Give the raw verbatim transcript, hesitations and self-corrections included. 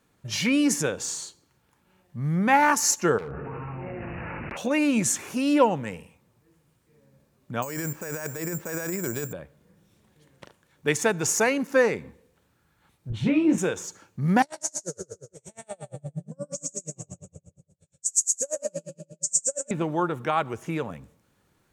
Jesus, Master, please heal me. No, he didn't say that. They didn't say that either, did they? They said the same thing. Jesus, Master, have mercy on me. Study, study the Word of God with healing.